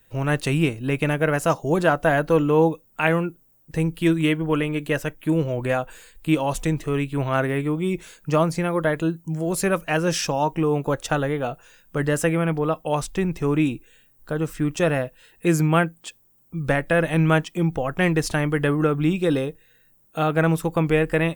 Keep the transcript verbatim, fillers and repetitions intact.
होना चाहिए, लेकिन अगर वैसा हो जाता है तो लोग आई डोंट थिंक कि ये भी बोलेंगे कि ऐसा क्यों हो गया, कि ऑस्टिन थ्योरी क्यों हार गए, क्योंकि जॉन सीना को टाइटल वो सिर्फ एज अ शॉक लोगों को अच्छा लगेगा। बट जैसा कि मैंने बोला, ऑस्टिन थ्योरी का जो फ्यूचर है is much better and much important इस टाइम पे डब्ल्यू डब्ल्यू ई के लिए, अगर हम उसको कंपेयर करें